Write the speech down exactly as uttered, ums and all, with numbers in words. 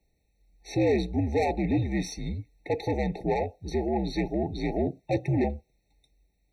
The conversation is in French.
seize boulevard de l'Helvétie, quatre-vingt-trois, zéro zéro zéro à Toulon.